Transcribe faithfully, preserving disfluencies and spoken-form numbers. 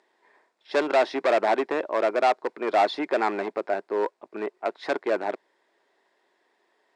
चंद्र राशि पर आधारित है और अगर आपको अपनी राशि का नाम नहीं पता है तो अपने अक्षर के आधार